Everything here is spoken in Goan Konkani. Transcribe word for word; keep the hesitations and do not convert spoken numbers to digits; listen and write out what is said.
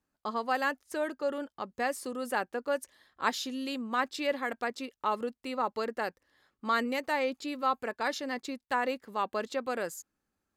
अहवालांत चड करून अभ्यास सुरू जातकच आशिल्ली माचयेर हाडपाची आवृत्ती वापरतात, मान्यतायेची वा प्रकाशनाची तारीख वापरचे परस.